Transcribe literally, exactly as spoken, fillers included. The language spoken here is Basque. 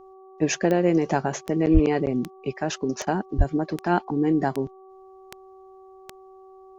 Euskararen eta gaztelaniaren ikaskuntza bermatuta omen dago.